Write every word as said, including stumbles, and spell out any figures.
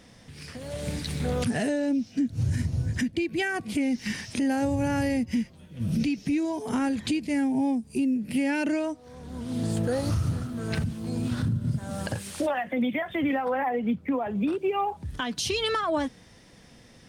Eh, ti piace lavorare di più al cinema o in teatro? Guarda, se mi piace di lavorare di più al video, al cinema o al